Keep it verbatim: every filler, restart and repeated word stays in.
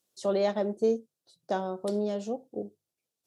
sur les R M T, tu t'as remis à jour ou...